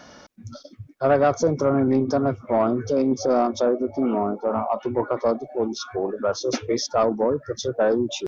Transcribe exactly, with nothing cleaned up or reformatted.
La ragazza entrò nell'Internet Point e iniziò a lanciare tutti i monitor a tubo catodico di Skull verso Space Cowboy per cercare di ucciderlo.